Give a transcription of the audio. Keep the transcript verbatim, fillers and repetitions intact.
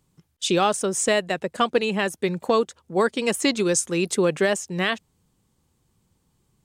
She also said that the company has been, quote, working assiduously to address national